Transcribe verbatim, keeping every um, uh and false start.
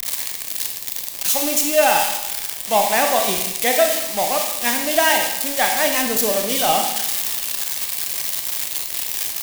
เขาไม่เชื่อบอกแล้วบอกอีกแกก็บอกว่างานไม่ได้คุณอยากได้งานสวยๆแบบนี้เหรอ